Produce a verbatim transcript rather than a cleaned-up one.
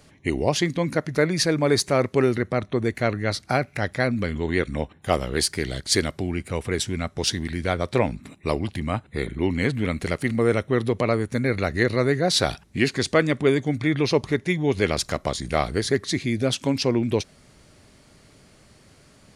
y Washington capitaliza el malestar por el reparto de cargas atacando al gobierno cada vez que la escena pública ofrece una posibilidad a Trump. La última, el lunes, durante la firma del acuerdo para detener la guerra de Gaza. Y es que España puede cumplir los objetivos de las capacidades exigidas con solo un dos